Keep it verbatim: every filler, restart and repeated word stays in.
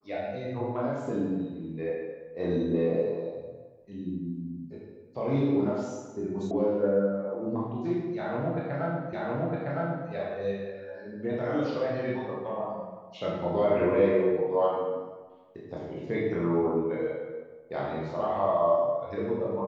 يعني ايه هم نفس ال ال ال- الطريق ونفس المستوى ومحطوطين، يعني ممكن كمان يعني ممكن كمان يعني آه، بيتغلب شويه هاري بوتر طبعا عشان موضوع الروايه وموضوع التف- الفكر وال يعني بصراحه هاري بوتر